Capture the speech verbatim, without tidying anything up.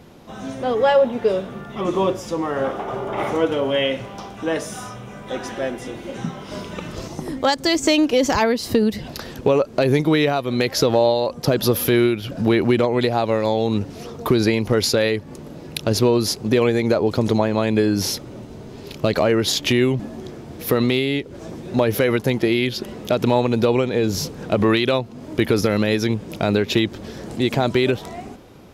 No, where would you go? I would go somewhere further away, less expensive. What do you think is Irish food? Well, I think we have a mix of all types of food. We, we don't really have our own cuisine per se. I suppose the only thing that will come to my mind is like Irish stew. For me, my favourite thing to eat at the moment in Dublin is a burrito because they're amazing and they're cheap. You can't beat it.